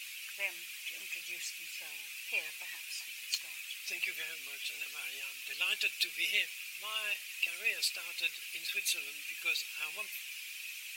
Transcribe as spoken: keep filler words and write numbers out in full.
them to introduce themselves. Per, perhaps we could start. Thank you very much, Anna Maria. I'm delighted to be here. My career started in Switzerland because I want